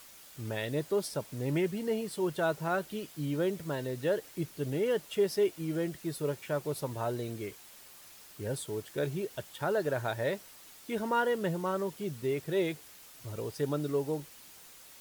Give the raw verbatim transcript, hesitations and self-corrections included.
मैंने तो सपने में भी नहीं सोचा था कि इवेंट मैनेजर इतने अच्छे से इवेंट की सुरक्षा को संभाल लेंगे। यह सोचकर ही अच्छा लग रहा है कि हमारे मेहमानों की देखरेख भरोसेमंद लोगों